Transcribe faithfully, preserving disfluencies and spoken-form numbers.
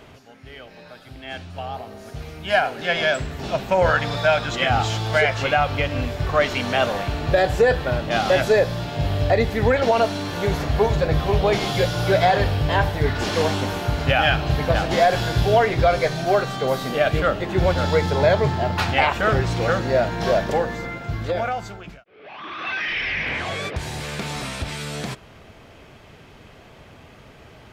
Deal because you can add bottom. Yeah, really yeah, cool. yeah. Authority without just yeah. getting scratchy. Without getting crazy metal. That's it, man. Yeah. That's yeah. it. And if you really want to use the boost in a cool way, you, you add it after your distortion. Yeah. yeah. Because yeah. if you add it before, you're going to get more distortion. Yeah, if you, sure. If you want sure. to raise the level after yeah, sure. distortion. Sure. Yeah, yeah. Of course. So yeah. what else have we got?